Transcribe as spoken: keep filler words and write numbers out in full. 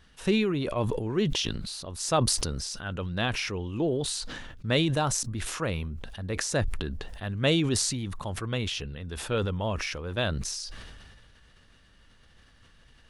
theory of origins of substance and of natural laws may thus be framed and accepted, and may receive confirmation in the further march of events.